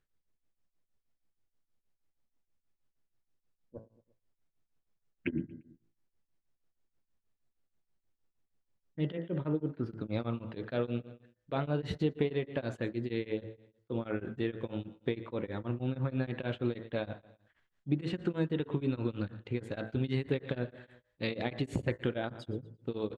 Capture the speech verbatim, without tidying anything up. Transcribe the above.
এটা একটা ভালো করতেছো তুমি আমার মতে, কারণ বাংলাদেশে যে পে রেটটা আছে আর কি, যে তোমার যেরকম পে করে, আমার মনে হয় না এটা আসলে একটা বিদেশের তুলনায় তো এটা খুবই নগণ্য, ঠিক আছে। আর তুমি যেহেতু একটা আইটি সেক্টরে আছো, তো